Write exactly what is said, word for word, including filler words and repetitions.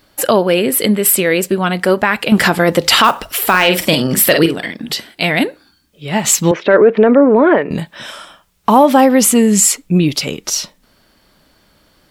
As always, in this series, we want to go back and cover the top five things that we learned. Erin? Yes, we'll start with number one. All viruses mutate.